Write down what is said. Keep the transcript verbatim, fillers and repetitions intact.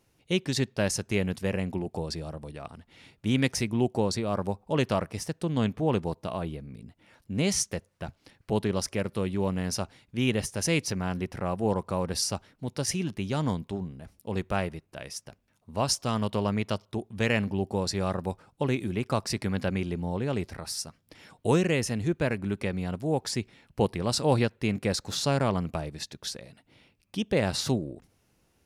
Ei kysyttäessä tiennyt veren glukoosiarvojaan. Viimeksi glukoosiarvo oli tarkistettu noin puoli vuotta aiemmin. Nestettä potilas kertoi juoneensa viidestä seitsemään litraa vuorokaudessa, mutta silti janon tunne oli päivittäistä. Vastaanotolla mitattu veren glukoosiarvo oli yli kaksikymmentä millimoolia litrassa. Oireisen hyperglykemian vuoksi potilas ohjattiin keskussairaalan päivystykseen. Kipeä suu